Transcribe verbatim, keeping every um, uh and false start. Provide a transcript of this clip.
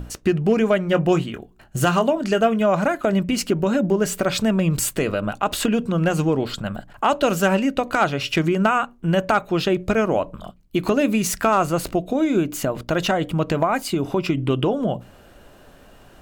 з підбурювання богів. Загалом для давнього грека олімпійські боги були страшними і мстивими, абсолютно незворушними. Автор взагалі-то каже, що війна не так уже й природно. І коли війська заспокоюються, втрачають мотивацію, хочуть додому,